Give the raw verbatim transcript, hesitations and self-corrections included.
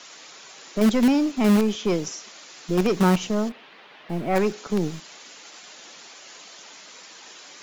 Benjamin Henry Sheares, David Marshall, and Eric Khoo.